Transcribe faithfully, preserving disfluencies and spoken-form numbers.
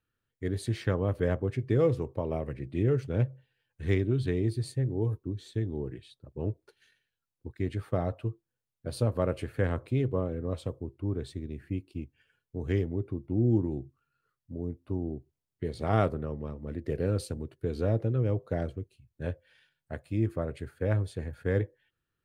Ele se chama Verbo de Deus, ou Palavra de Deus, né? Rei dos reis e Senhor dos senhores, tá bom? Porque, de fato, essa vara de ferro aqui, embora em nossa cultura signifique um rei muito duro, muito pesado, né? uma, uma liderança muito pesada, não é o caso aqui, né? Aqui, vara de ferro se refere